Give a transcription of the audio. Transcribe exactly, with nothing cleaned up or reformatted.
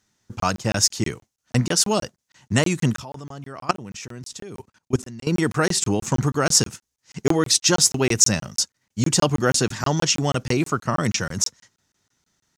podcast queue. And guess what? Now you can call them on your auto insurance too with the Name Your Price tool from Progressive. It works just the way it sounds. You tell Progressive how much you want to pay for car insurance,